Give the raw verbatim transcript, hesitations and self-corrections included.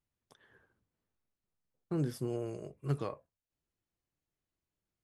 なんで、その、なんか、